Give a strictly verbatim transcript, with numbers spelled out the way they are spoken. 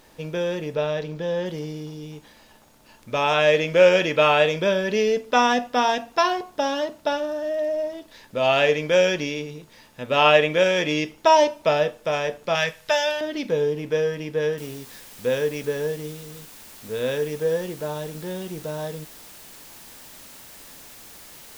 Birdie, biting birdie, biting birdie, biting birdie, bite, bite, bite, bite, bite, biting birdie, biting birdie, bite, bite, bite, bite, birdie, birdie, birdie, birdie, birdie, birdie, birdie, birdie, biting birdie, biting.